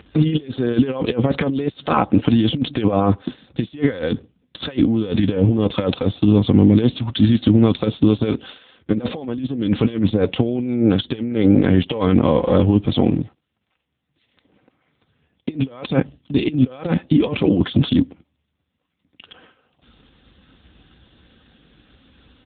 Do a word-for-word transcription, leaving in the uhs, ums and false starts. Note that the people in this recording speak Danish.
lige læse lidt op. Jeg har faktisk godt læst starten, fordi jeg synes, det var det er cirka tre ud af de der et hundrede og treoghalvtreds sider, så man må læse de sidste et hundrede og tres sider selv. Men der får man ligesom en fornemmelse af tonen, af stemningen, af historien og, og af hovedpersonen. En lørdag, det er en lørdag i Otto Olsens liv.